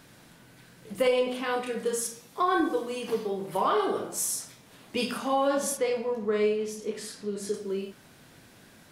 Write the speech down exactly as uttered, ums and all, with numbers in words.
they encountered this unbelievable violence because they were raised exclusively